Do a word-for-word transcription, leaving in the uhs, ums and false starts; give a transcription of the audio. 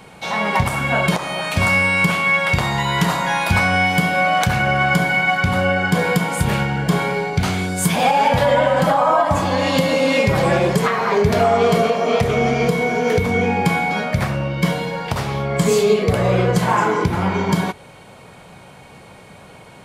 집을 찾는